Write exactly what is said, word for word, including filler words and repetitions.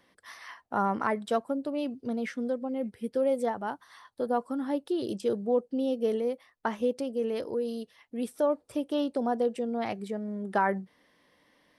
আম আর যখন তুমি মানে সুন্দরবনের ভেতরে যাবা, তো তখন হয় কি যে বোট নিয়ে গেলে বা হেঁটে গেলে ওই রিসোর্ট থেকেই তোমাদের জন্য একজন গার্ড